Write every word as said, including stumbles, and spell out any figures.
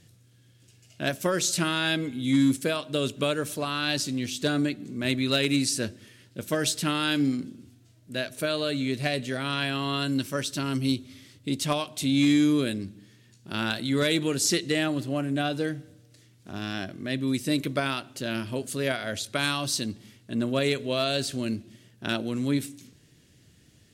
That first time you felt those butterflies in your stomach, maybe ladies, uh, the first time that fella you had had your eye on, the first time he, he talked to you and uh, you were able to sit down with one another. Uh, maybe we think about uh, hopefully our, our spouse and, and the way it was when uh, when we